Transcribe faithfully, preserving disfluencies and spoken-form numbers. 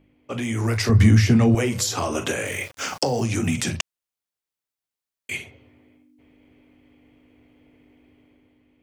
Bloody retribution awaits, Holiday. All you need to do